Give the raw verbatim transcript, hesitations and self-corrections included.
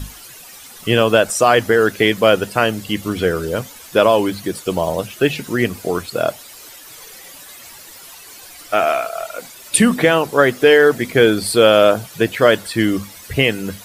you know, that side barricade by the timekeeper's area. That always gets demolished. They should reinforce that. Uh, two count right there because uh, they tried to pin